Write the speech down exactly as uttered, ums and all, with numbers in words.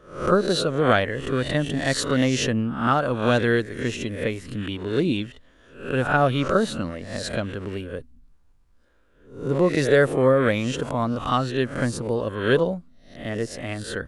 purpose of the writer to attempt an explanation not of whether the Christian faith can be believed, but of how he personally has come to believe it. The book is therefore arranged upon the positive principle of a riddle and its answer.